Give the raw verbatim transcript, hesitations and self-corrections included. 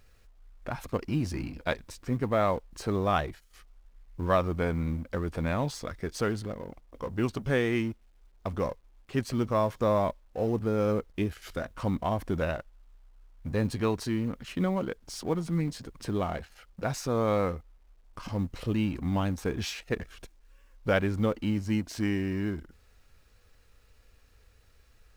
that's not easy. Like, think about to life rather than everything else. Like, it's so it's like, oh, I've got bills to pay, I've got kids to look after, all the if that come after that. Then to go to, you know what, let's, what does it mean to, to life? That's a complete mindset shift that is not easy to